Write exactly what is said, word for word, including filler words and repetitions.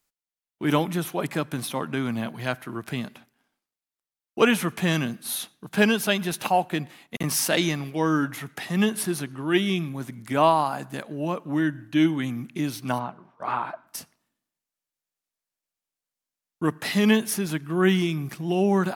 We don't just wake up and start doing that. We have to repent. What is repentance? Repentance ain't just talking and saying words. Repentance is agreeing with God that what we're doing is not right. Repentance is agreeing, Lord,